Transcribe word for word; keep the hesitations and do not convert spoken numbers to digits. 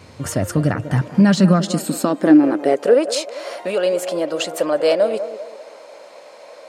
svetskog rata. Naše gošće su sopran Ana Petrović, violiniskinja Dušica Mladenović,